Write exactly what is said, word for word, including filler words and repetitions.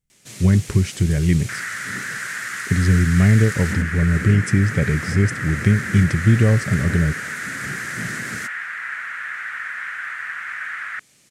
when pushed to their limits. It is a reminder of the vulnerabilities that exist within individuals and organizations.